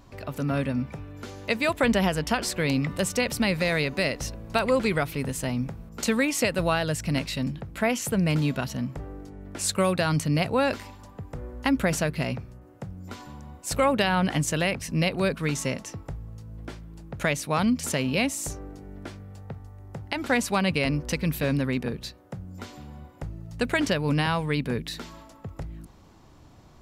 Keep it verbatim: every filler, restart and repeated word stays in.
of the modem. If your printer has a touchscreen, the steps may vary a bit, but will be roughly the same. To reset the wireless connection, press the menu button. Scroll down to Network and press OK. Scroll down and select Network Reset. Press one to say yes, and press one again to confirm the reboot. The printer will now reboot.